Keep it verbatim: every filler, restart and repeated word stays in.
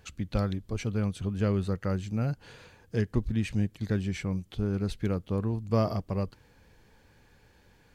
szpitali posiadających oddziały zakaźne. Kupiliśmy kilkadziesiąt respiratorów, dwa aparaty